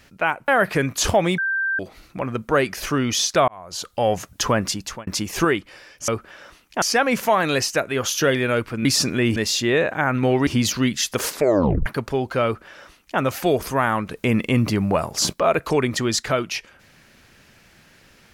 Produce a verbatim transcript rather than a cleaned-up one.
that American Tommy, one of the breakthrough stars of twenty twenty-three. So, a semi-finalist at the Australian Open recently this year, and more he's reached the fourth Acapulco and the fourth round in Indian Wells. But according to his coach,